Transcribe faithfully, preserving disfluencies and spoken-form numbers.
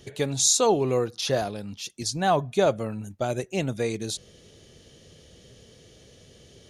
American Solar Challenge is now governed by the Innovators